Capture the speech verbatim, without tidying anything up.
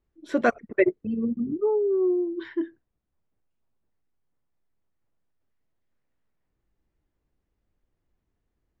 Eso tan expresivo. No.